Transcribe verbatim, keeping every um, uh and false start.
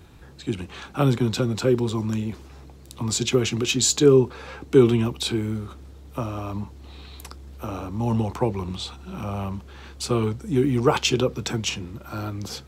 excuse me, Hannah's going to turn the tables on the on the situation, but she's still building up to um, uh, more and more problems. Um, so you, you ratchet up the tension, and